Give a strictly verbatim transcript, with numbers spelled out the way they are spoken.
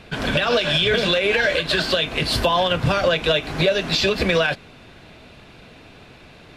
Now, like years later, it's just like it's falling apart. Like like the other, she looked at me last.